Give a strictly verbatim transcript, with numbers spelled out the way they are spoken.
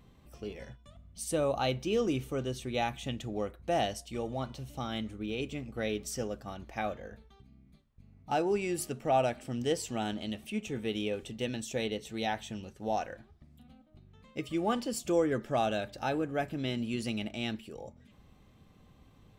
clear. So ideally for this reaction to work best, you'll want to find reagent-grade silicon powder. I will use the product from this run in a future video to demonstrate its reaction with water. If you want to store your product, I would recommend using an ampule.